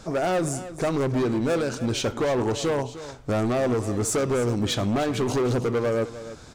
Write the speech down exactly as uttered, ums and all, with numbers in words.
ואז קם רבי אלימלך, נשקו על ראשו, ואמר לו, זה בסדר, משמיים שלחו לך את הדבר הזה.